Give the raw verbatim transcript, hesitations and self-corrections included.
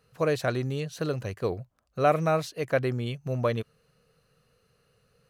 फरायसालिनि सोलोंथायखौ learners academy, मुम्बाइनि